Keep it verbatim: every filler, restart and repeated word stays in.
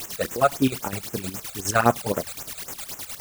To platí aj pri zápore.